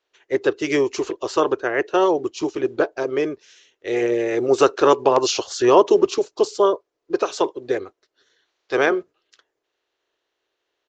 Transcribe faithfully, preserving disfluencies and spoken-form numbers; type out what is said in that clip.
أنت بتيجي وتشوف الآثار بتاعتها، وبتشوف اللي اتبقى من آآ مذكرات بعض الشخصيات، وبتشوف قصة بتحصل قدّامك، تمام؟